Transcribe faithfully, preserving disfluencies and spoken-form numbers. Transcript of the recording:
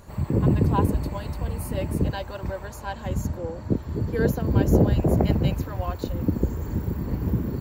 I'm the class of twenty twenty-six and I go to Riverside High School. Here are some of my swings and thanks for watching.